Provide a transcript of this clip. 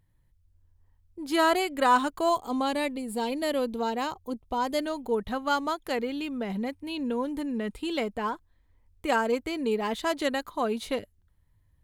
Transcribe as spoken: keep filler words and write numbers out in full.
જ્યારે ગ્રાહકો અમારા ડિઝાઈનરો દ્વારા ઉત્પાદનો ગોઠવવામાં કરેલી મહેનતની નોંધ નથી લેતા, ત્યારે તે નિરાશાજનક હોય છે.